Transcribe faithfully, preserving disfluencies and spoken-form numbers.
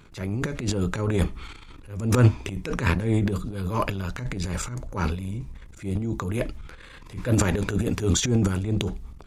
tránh các cái giờ cao điểm, vân vân. Thì tất cả đây được gọi là các cái giải pháp quản lý phía nhu cầu điện thì cần phải được thực hiện thường xuyên và liên tục.